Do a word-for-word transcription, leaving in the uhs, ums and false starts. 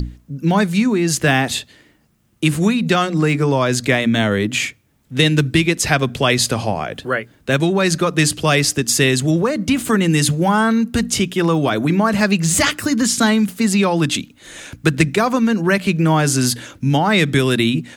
My view is that if we don't legalize gay marriage, then the bigots have a place to hide. Right. They've always got this place that says, well, we're different in this one particular way. We might have exactly the same physiology, but the government recognises my ability